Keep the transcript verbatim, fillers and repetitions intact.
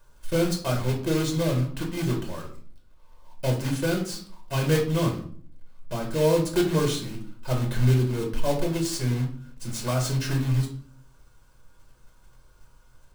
Fence I hope there is none to either part. Of defense I make none. By God's good mercy, having committed no palpable sin since last entreating his